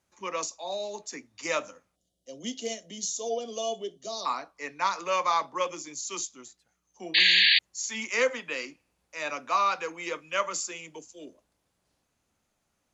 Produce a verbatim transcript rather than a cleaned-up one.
put us all together. And we can't be so in love with God and not love our brothers and sisters who we see every day and a God that we have never seen before.